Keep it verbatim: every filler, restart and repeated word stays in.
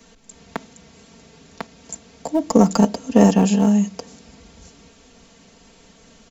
кукла которая рожает